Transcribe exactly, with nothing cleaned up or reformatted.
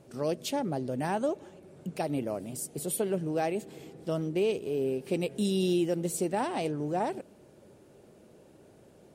Rocha, Maldonado y Canelones. Esos son los lugares donde, eh, y donde se da el lugar